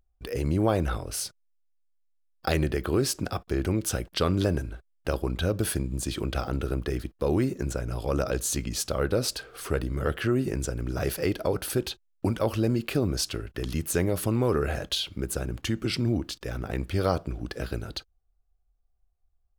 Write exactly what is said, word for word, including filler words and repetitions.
Amy Winehouse. Eine der größten Abbildungen zeigt John Lennon. Darunter befinden sich unter anderem David Bowie in seiner Rolle als Ziggy Stardust, Freddie Mercury in seinem Live-Aid-Outfit und auch Lemmy Kilmister, der Leadsänger von Motorhead, mit seinem typischen Hut, der an einen Piratenhut erinnert.